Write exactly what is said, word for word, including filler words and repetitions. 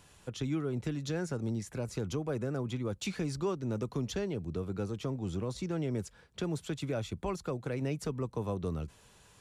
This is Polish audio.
Czy Eurointelligence, administracja Joe Bidena udzieliła cichej zgody na dokończenie budowy gazociągu z Rosji do Niemiec, czemu sprzeciwiała się Polska, Ukraina i co blokował Donald